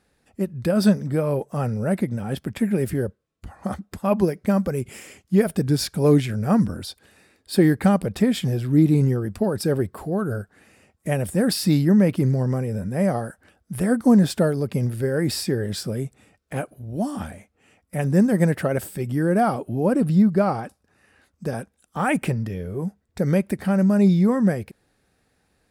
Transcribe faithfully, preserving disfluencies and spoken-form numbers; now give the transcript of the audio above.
It doesn't go unrecognized, particularly if you're a public company. You have to disclose your numbers. So your competition is reading your reports every quarter. And if they see you're making more money than they are, they're going to start looking very seriously at why. And then they're going to try to figure it out. What have you got that I can do to make the kind of money you're making?